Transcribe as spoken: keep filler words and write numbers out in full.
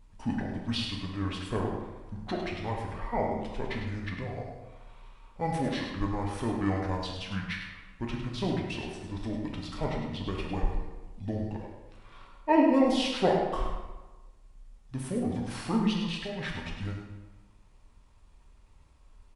Put on the wrist of the nearest fellow, who dropped his knife and howled, clutching the injured arm. Unfortunately, the knife fell beyond Lanson's reach, but he consoled himself with the thought that his cudgel was a better weapon, longer. "Oh, well struck!" The four of them froze in astonishment again.